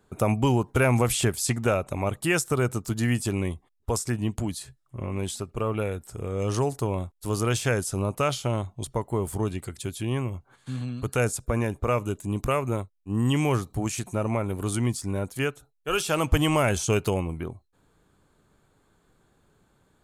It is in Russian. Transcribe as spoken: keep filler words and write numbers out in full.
Там был вот прям вообще всегда там оркестр этот удивительный. Последний путь, значит, отправляет э, Желтого. Возвращается Наташа, успокоив вроде как тетю Нину. Угу. Пытается понять, правда это, неправда. Не может получить нормальный вразумительный ответ. Короче, она понимает, что это он убил.